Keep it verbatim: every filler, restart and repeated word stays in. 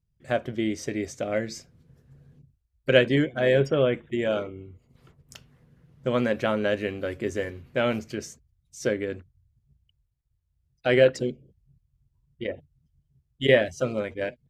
have to be City of Stars. But I do. I also like the um the one that John Legend like is in. That one's just so good. I got to. Yeah. Yeah, something like that.